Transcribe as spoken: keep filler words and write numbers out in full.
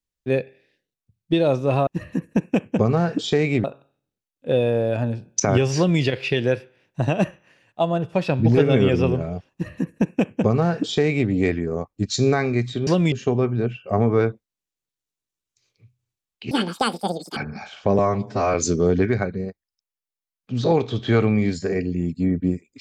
Ve biraz daha Bana şey gibi eee, hani sert. yazılamayacak şeyler. Hı hı. Ama hani paşam bu kadarını Bilemiyorum yazalım. ya. Bana şey gibi geliyor. İçinden geçirmiş olabilir ama böyle Gelmez, geldikleri gibi gider. giderler falan tarzı böyle bir hani zor tutuyorum yüzde elliyi gibi bir